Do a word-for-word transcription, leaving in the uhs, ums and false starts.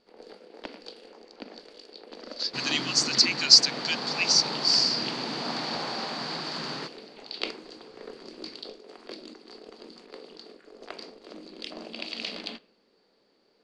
And that he wants to take us to good places.